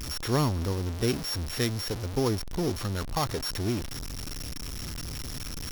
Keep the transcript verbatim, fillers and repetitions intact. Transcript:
droned over the dates and figs that the boys pulled from their pockets to eat.